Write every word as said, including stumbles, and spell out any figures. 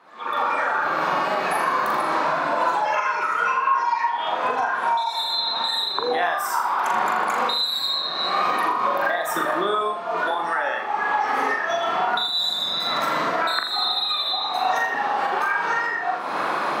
Yes. Pass in blue, one red.